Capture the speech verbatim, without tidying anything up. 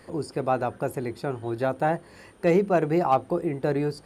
उसके बाद आपका सिलेक्शन हो जाता है। कहीं पर भी आपको इंटरव्यूज़